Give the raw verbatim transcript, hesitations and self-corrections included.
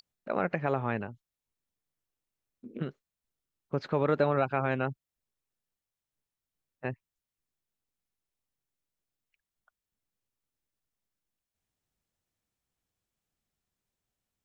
তেমন একটা খেলা হয় না। হুম, খোঁজ খবরও তেমন রাখা হয় না। হ্যাঁ,